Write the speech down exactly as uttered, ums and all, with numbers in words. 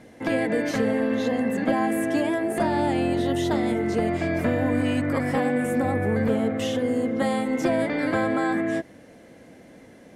Kiedy księżyc blaskiem zajrzy wszędzie, twój kochany znowu nie przybędzie. Mama